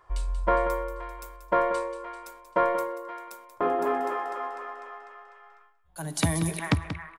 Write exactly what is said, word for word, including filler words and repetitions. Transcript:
Gonna turn you